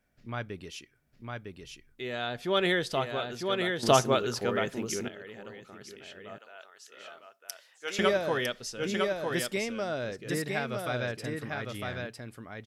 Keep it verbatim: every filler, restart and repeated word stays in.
My big issue. My big issue. Yeah, if you want to hear us talk yeah, about, if you want to hear us talk about this, go back and listen. I think you and I already had a whole conversation about that. Go check out the Corey episode. Go check out the Corey episode. This game uh, did have a five out of ten from I G N.